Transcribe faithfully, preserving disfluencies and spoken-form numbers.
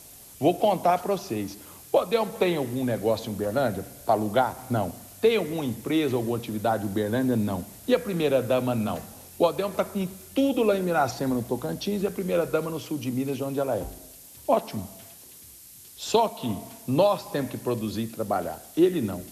Vou contar para vocês. Podemos, tem algum negócio em Uberlândia para alugar? Não. Tem alguma empresa, alguma atividade em Uberlândia? Não. E a primeira-dama? Não. O Odelmo está com tudo lá em Miracema, no Tocantins, e a primeira-dama no sul de Minas, de onde ela é. Ótimo. Só que nós temos que produzir e trabalhar. Ele não.